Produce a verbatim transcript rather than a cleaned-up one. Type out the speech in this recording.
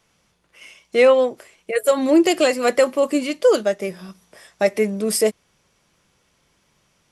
Eu, eu sou muito eclética, vai ter um pouquinho de tudo, vai ter, vai ter do ser.